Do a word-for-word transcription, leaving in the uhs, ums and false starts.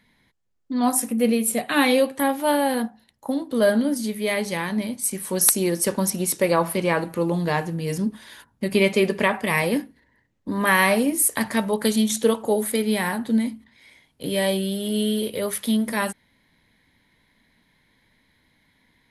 Nossa, que delícia. Ah, eu tava com planos de viajar, né? Se fosse, se eu conseguisse pegar o feriado prolongado mesmo, eu queria ter ido pra praia, mas acabou que a gente trocou o feriado, né? E aí eu fiquei em casa.